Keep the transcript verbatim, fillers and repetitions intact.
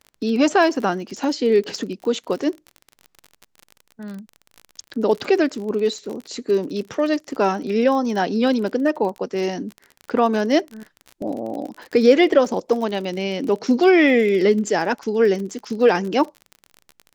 이 회사에서 나는 이게 사실 계속 있고 싶거든? 응. 근데 어떻게 될지 모르겠어. 지금 이 프로젝트가 일 년이나 이 년이면 끝날 것 같거든. 그러면은, 응. 어, 그러니까 예를 들어서 어떤 거냐면은, 너 구글 렌즈 알아? 구글 렌즈? 구글 안경?